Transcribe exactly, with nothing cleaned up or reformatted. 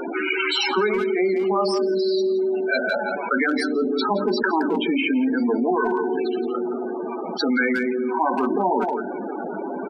straight A pluses against the toughest competition in the world to make Harvard College.